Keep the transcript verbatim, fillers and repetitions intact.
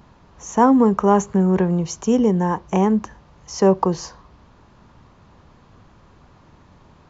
самые классные уровни в стиле на and circus